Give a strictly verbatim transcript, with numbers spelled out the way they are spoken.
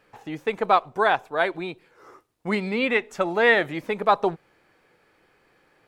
You think about breath, right? We, we need it to live. You think about the